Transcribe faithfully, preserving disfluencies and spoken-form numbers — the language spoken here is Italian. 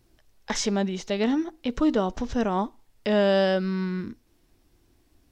assieme ad Instagram, e poi dopo però ehm,